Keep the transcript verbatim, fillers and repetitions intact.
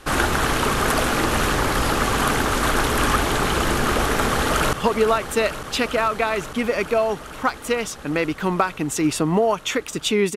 Hope you liked it. Check it out guys, give it a go, practice, and maybe come back and see some more Trickster Tuesday.